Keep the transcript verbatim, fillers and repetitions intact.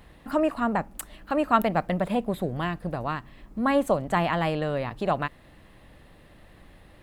เขามีความแบบเขามีความเป็นแบบเป็นประเทศกูสูงมากคือแบบว่าไม่สนใจอะไรเลยอ่ะคิดออกมา